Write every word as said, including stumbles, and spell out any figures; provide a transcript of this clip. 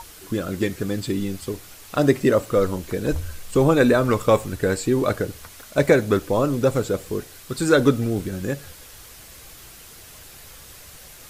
كوين الجين كمان جايين. سو عندي كتير افكار هون كانت. سو هون اللي عمله خاف من كاسي واكل اكلت بالبان ودفش افور which is a good move يعني.